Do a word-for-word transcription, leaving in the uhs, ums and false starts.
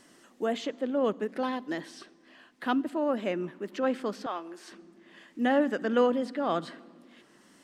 Worship the Lord with gladness. Come before him with joyful songs. Know that the Lord is God.